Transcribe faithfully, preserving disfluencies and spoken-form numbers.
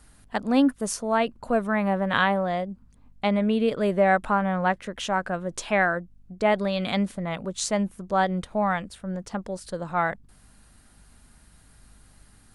At length the slight quivering of an eyelid, and immediately thereupon an electric shock of a terror, deadly and infinite, which sends the blood in torrents from the temples to the heart.